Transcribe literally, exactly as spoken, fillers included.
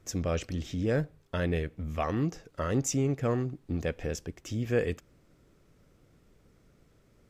zum Beispiel hier eine Wand einziehen kann in der Perspektive